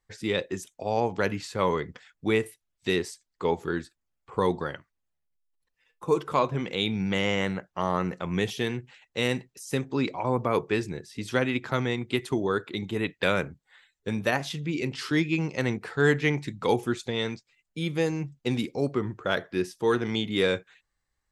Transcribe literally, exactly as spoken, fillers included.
Garcia is already showing with this Gophers program. Coach called him a man on a mission and simply all about business. He's ready to come in, get to work, and get it done. And that should be intriguing and encouraging to Gophers fans, even in the open practice for the media.